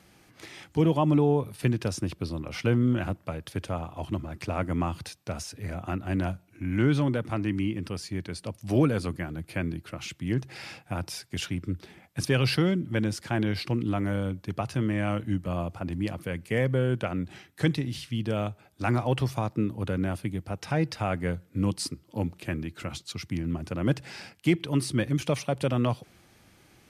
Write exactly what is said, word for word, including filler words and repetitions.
Bodo Ramelow findet das nicht besonders schlimm. Er hat bei Twitter auch nochmal klar gemacht, dass er an einer Lösung der Pandemie interessiert ist, obwohl er so gerne Candy Crush spielt. Er hat geschrieben, es wäre schön, wenn es keine stundenlange Debatte mehr über Pandemieabwehr gäbe. Dann könnte ich wieder lange Autofahrten oder nervige Parteitage nutzen, um Candy Crush zu spielen, meint er damit. Gebt uns mehr Impfstoff, schreibt er dann noch.